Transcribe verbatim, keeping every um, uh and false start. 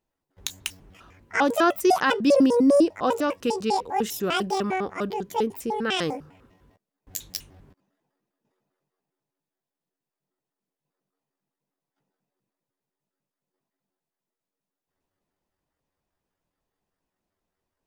Ọjọ́ tí a bí mi ní ọjọ́ keje oṣù Agẹmọ ọdún twenty nine.